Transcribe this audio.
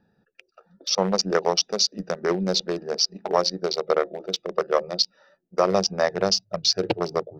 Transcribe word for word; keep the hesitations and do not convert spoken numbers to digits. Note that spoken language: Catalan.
Són les llagostes i també unes velles i quasi desaparegudes papallones d'ales negres amb cercles de color.